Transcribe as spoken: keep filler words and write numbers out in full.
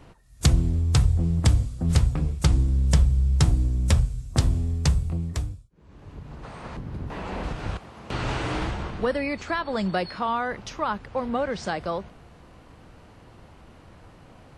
Whether you're traveling by car, truck, or motorcycle,